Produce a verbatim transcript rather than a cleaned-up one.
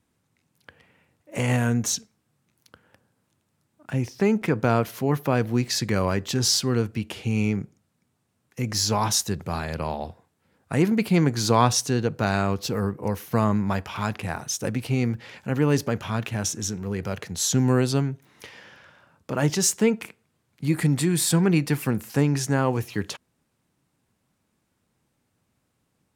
And I think about four or five weeks ago, I just sort of became exhausted by it all. I even became exhausted about or or from my podcast. I became, and I realized my podcast isn't really about consumerism, but I just think you can do so many different things now with your time.